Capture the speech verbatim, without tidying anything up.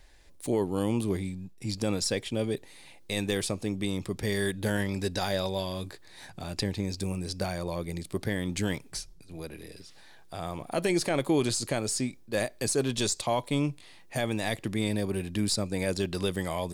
four rooms where he he's done a section of it, and there's something being prepared during the dialogue. Uh, Tarantino's doing this dialogue, and he's preparing drinks, is what it is. Um, I think it's kind of cool just to kind of see that instead of just talking, having the actor being able to do something as they're delivering all